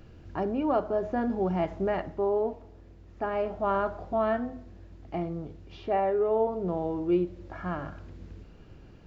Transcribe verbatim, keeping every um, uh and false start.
I knew a person who has met both Sai Hua Kuan and Cheryl Noronha